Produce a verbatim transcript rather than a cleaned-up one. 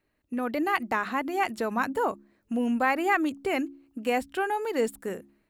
ᱱᱚᱸᱰᱮᱱᱟᱜ ᱰᱟᱦᱟᱨ ᱨᱮᱭᱟᱜ ᱡᱚᱢᱟᱜ ᱫᱚ ᱢᱩᱢᱵᱟᱭ ᱨᱮᱭᱟᱜ ᱢᱤᱫᱴᱟᱝ ᱜᱮᱥᱴᱨᱳᱱᱚᱢᱤ ᱨᱟᱹᱥᱠᱟᱹ ᱾